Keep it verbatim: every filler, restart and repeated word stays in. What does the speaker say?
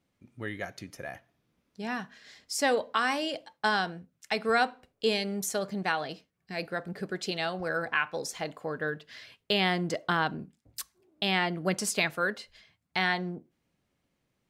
where you got to today? Yeah. So I, um, I grew up in Silicon Valley. I grew up in Cupertino, where Apple's headquartered, and, um, and went to Stanford, and